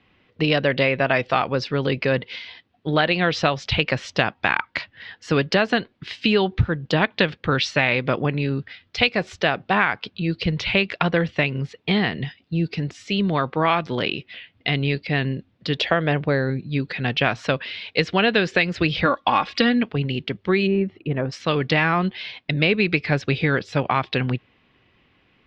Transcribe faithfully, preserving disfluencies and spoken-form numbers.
the other day that I thought was really good. Letting ourselves take a step back. So it doesn't feel productive per se, but when you take a step back, you can take other things in. You can see more broadly, and you can determine where you can adjust. So it's one of those things we hear often. We need to breathe, you know, slow down. And maybe because we hear it so often, we